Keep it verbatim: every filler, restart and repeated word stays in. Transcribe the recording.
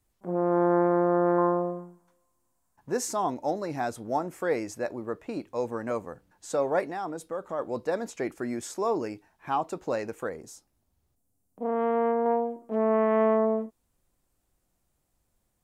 This song only has one phrase that we repeat over and over. So right now, Miz Burkhart will demonstrate for you slowly how to play the phrase.